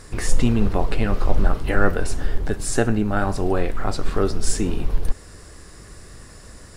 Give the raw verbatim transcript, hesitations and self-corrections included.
A steaming volcano called Mount Erebus that's seventy miles away across a frozen sea.